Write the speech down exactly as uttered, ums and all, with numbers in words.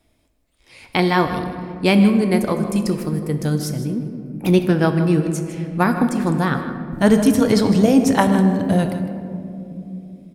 En Laurie, jij noemde net al de titel van de tentoonstelling. En ik ben wel benieuwd, waar komt die vandaan? Nou, de titel is ontleend aan een uh,